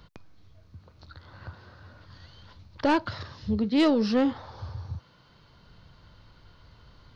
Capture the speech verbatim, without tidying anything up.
Так, где уже